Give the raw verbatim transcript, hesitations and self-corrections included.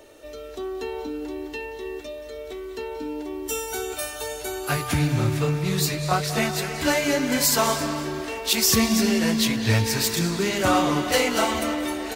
I dream of a music box dancer playing this song. She sings it and she dances to it all day long.